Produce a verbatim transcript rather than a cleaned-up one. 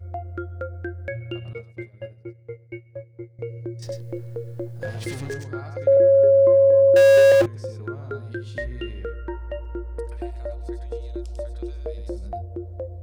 A gente fez um churrasco e celular, a gente